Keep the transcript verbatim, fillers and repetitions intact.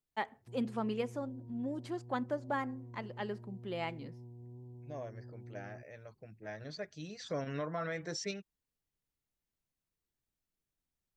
Ah, ¿en tu familia son muchos? ¿Cuántos van a, a los cumpleaños? No, en mis cumplea- en los cumpleaños aquí son normalmente cinco.